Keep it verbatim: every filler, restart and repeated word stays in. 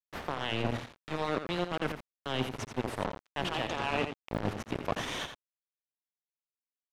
Fine. Your real life is beautiful. Hashtag died. It's beautiful.